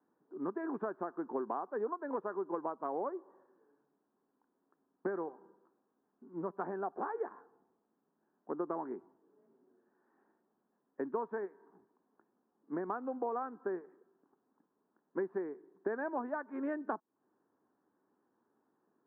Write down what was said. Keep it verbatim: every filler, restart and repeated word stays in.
No tienen que usar saco y corbata. Yo no tengo saco y corbata hoy. Pero no estás en la playa. ¿Cuántos estamos aquí? Entonces, me manda un volante. Me dice, tenemos ya quinientas